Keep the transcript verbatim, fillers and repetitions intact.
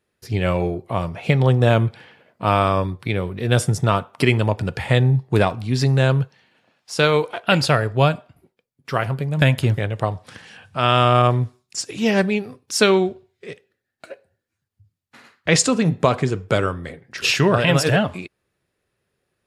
you know, um, handling them, um, you know, in essence, not getting them up in the pen without using them. So I'm sorry, what? Dry humping them? Thank you. Yeah, no problem. Um, so, yeah, I mean, so it, I still think Buck is a better manager. Sure, uh, hands down.